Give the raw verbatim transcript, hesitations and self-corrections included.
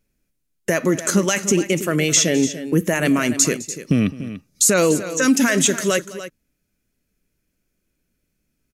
that we're collecting information with that in mind too. Hmm. So sometimes you're collecting